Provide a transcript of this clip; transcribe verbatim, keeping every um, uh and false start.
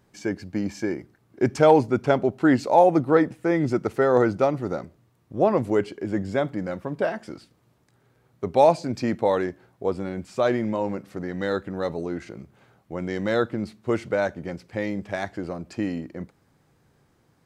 six B C. It tells the temple priests all the great things that the Pharaoh has done for them, one of which is exempting them from taxes. The Boston Tea Party was an inciting moment for the American Revolution, when the Americans pushed back against paying taxes on tea.